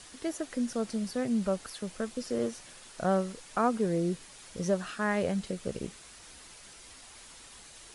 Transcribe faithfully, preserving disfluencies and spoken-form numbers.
The practice of consulting certain books for purposes of augury is of high antiquity.